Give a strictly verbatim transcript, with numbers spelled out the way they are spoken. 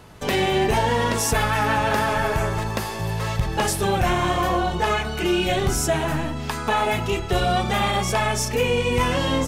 Esperança, pastoral da criança, para que todas as crianças